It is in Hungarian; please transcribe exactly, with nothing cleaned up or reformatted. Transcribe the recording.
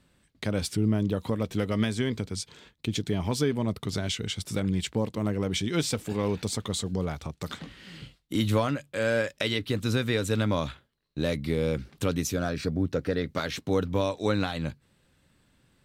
keresztül ment gyakorlatilag a mezőny, tehát ez kicsit ilyen hazai vonatkozású, és ezt az em négy Sporton legalábbis egy összefoglalót a szakaszokból láthattak. Így van. Egyébként az övé azért nem a legtradicionálisabb út a kerékpársportba, online